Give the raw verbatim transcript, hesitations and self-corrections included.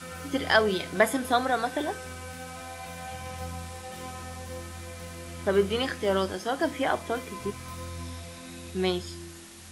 كتير قوي يعني. باسم سمرة مثلا. طب اديني اختيارات، اصل هو كان فيه ابطال كتير. ماشي